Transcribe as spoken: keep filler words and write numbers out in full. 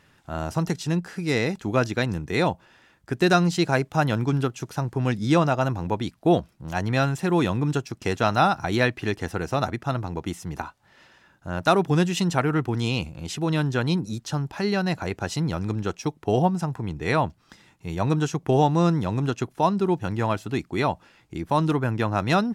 아, 선택지는 크게 두 가지가 있는데요. 그때 당시 가입한 연금저축 상품을 이어나가는 방법이 있고 아니면 새로 연금저축 계좌나 아이알피를 개설해서 납입하는 방법이 있습니다. 아, 따로 보내주신 자료를 보니 십오 년 전인 이천팔 년에 가입하신 연금저축 보험 상품인데요. 연금저축 보험은 연금저축 펀드로 변경할 수도 있고요. 이 펀드로 변경하면